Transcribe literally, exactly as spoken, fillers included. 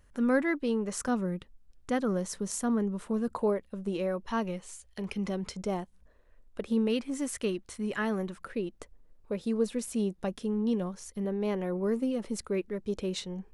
The murder being discovered, Daedalus was summoned before the court of the Areopagus and condemned to death, but he made his escape to the island of Crete, where he was received by King Minos in a manner worthy of his great reputation.